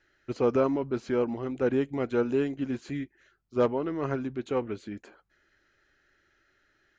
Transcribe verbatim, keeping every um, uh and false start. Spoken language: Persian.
ساده اما بسیار مهم در یک مجله انگلیسی زبان محلی به چاپ رسید.